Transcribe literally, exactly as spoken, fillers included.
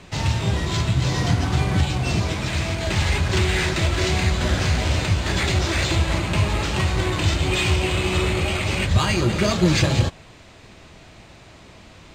Vai o Dragon Center.